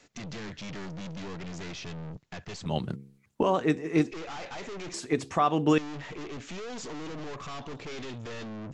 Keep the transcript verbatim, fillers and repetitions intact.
did Derek Jeter leave the organization at this moment? Well, it, it, it, I, I think it's it's probably, it feels a little more complicated than